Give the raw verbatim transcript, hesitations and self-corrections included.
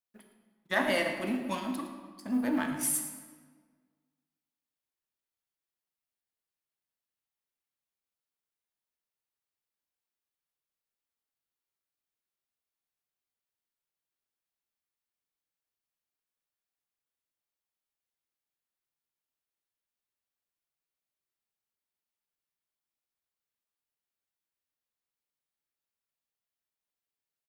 Já era, por enquanto, você não vê mais.